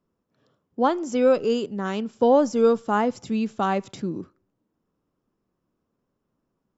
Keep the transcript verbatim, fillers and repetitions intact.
one zero eight nine four zero five three five two